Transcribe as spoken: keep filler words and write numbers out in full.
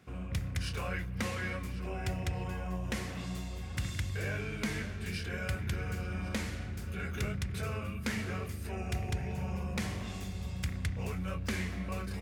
steigt neu empor, erlebt die Stärke der Götter wieder vor, unabdingbar.